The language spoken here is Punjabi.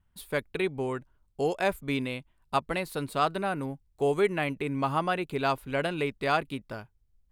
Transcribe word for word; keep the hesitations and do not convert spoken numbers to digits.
Factory board O F B ਨੇ ਆਪਣੇ ਸੰਸਾਧਨਾਂ ਨੂੰ ਕੋਵਿਡ ਨਾਇੰਟੀਨ ਮਹਾਮਾਰੀ ਖ਼ਿਲਾਫ਼ ਲੜਨ ਲਈ ਤਿਆਰ ਕੀਤਾ।